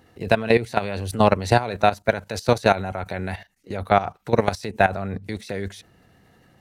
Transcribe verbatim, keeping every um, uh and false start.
Ja tämmöinen yksiavioisuusnormi, sehän oli taas periaatteessa sosiaalinen rakenne, joka turvasi sitä, että on yksi ja yksi